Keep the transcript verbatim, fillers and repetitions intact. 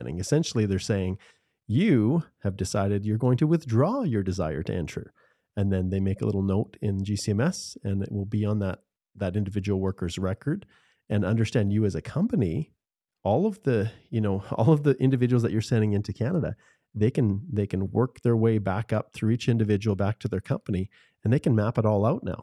Essentially, they're saying, you have decided you're going to withdraw your desire to enter. And then they make a little note in G C M S, and it will be on that, that individual worker's record. And understand, you as a company, all of the, you know, all of the individuals that you're sending into Canada, they can, they can work their way back up through each individual back to their company, and they can map it all out now.